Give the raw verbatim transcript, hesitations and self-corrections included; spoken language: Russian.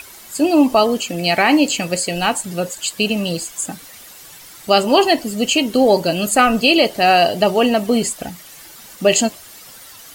Сына мы получим не ранее, чем восемнадцать-двадцать четыре месяца. Возможно, это звучит долго, но на самом деле это довольно быстро. Большинство